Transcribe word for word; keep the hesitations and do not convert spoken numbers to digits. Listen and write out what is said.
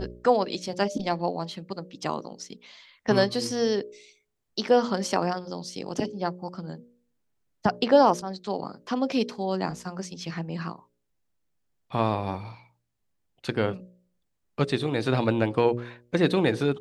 跟我以前在新加坡完全不能比较的东西，可能就嗯是一个很小样的东西，我在新加坡可能早一个早上就做完，他们可以拖两三个星期还没好。啊，这个，嗯而且重点是他们能够，而且重点是